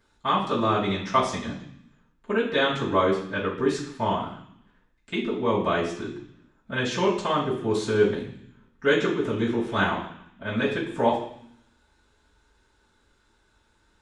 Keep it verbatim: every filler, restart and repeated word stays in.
After larding and trussing it, put it down to roast at a brisk fire. Keep it well basted, and a short time before serving, dredge it with a little flour and let it froth